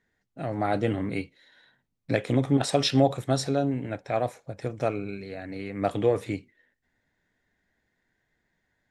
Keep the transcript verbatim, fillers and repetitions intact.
او معادنهم ايه. لكن ممكن ما يحصلش موقف مثلا انك تعرفه هتفضل يعني مخدوع فيه.